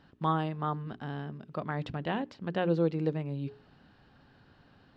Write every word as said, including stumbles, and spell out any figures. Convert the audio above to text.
My mum um, got married to my dad. My dad was already living in